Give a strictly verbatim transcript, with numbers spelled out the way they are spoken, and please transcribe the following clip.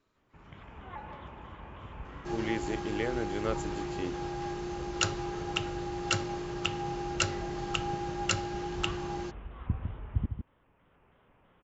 У Лизы и Лены двенадцать детей.